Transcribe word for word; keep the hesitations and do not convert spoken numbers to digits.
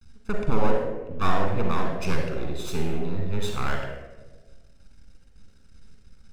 The poet bowed him out gently, saying in his heart,